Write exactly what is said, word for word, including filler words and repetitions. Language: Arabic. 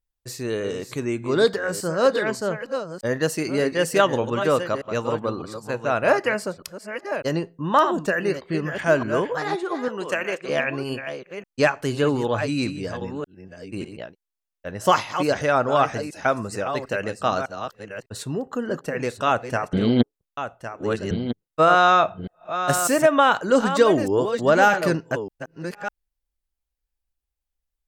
كذا يقول ادعسه ادعسه يعني جالس جالس يضرب الجوكر يضرب الشخصية الثانية ادعسه يعني ما هو تعليق في محله وانا اشوف انه تعليق يعني يعطي جو رهيب يعني يعني يعني صح في احيان واحد يتحمس يعطيك تعليقات بس مو كل التعليقات تعطي وجه. فالسينما له جو ولكن